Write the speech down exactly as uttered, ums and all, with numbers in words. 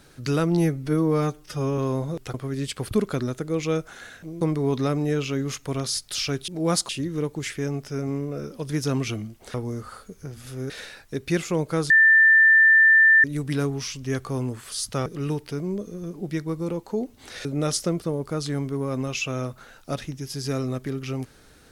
Dla mnie była to, tak powiedzieć, powtórka, dlatego że to było dla mnie, że już po raz trzeci łaski w Roku Świętym odwiedzam Rzym. W pierwszą okazję jubileusz diakonów sta lutym ubiegłego roku. Następną okazją była nasza archidiecezjalna pielgrzymka